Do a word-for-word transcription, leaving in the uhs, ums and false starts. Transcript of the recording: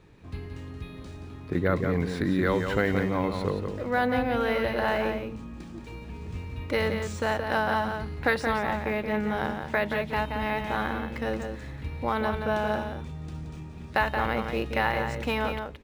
They got me in the C E O training also. Running related, I did set a personal record in the Frederick Half Marathon because one of the back on my feet guys came up